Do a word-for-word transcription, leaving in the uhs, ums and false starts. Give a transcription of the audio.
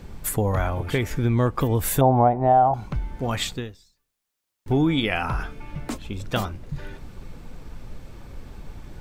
Four hours. Okay, through the miracle of film right now. Watch this. Booyah. She's done.